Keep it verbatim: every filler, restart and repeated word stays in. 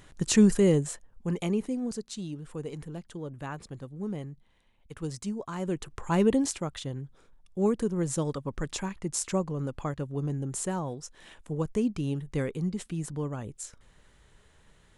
The truth is, when anything was achieved for the intellectual advancement of women, it was due either to private instruction or to the result of a protracted struggle on the part of women themselves for what they deemed their indefeasible rights.